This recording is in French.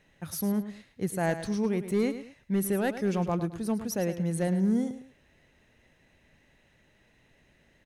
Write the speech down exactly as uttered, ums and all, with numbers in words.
garçon, et ça a toujours été. Mais c'est vrai que j'en parle de plus en plus avec mes amis.